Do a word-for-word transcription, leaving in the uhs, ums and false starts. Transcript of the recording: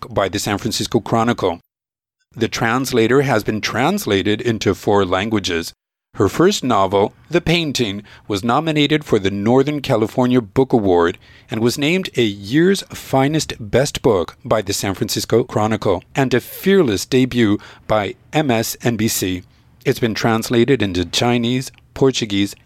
by the San Francisco Chronicle. The translator has been translated into four languages. Her first novel, The Painting, was nominated for the Northern California Book Award and was named a Year's Finest Best Book by the San Francisco Chronicle and a fearless debut by M S N B C. It's been translated into Chinese, Portuguese,